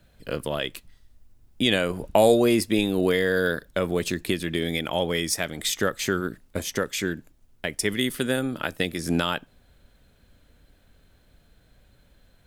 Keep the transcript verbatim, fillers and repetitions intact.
of like, you know, always being aware of what your kids are doing and always having structure, a structured activity for them, I think is not